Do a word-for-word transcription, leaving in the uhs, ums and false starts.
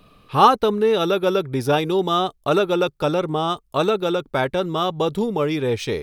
હા તમને અલગ અલગ ડિઝાઇનોમાં અલગ અલગ કલરમાં અલગ અલગ પેટર્નમાં બધું મળી રહેશે.